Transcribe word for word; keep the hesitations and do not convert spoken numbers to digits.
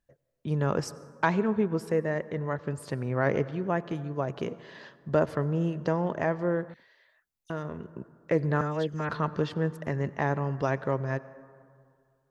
You know, it's I hate when people say that in reference to me, right? If you like it, you like it. But for me, don't ever um, acknowledge my accomplishments and then add on Black Girl Magic